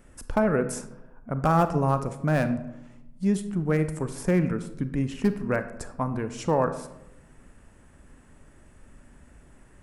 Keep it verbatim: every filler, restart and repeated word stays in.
As pirates, a bad lot of men used to wait for sailors to be shipwrecked on their shores.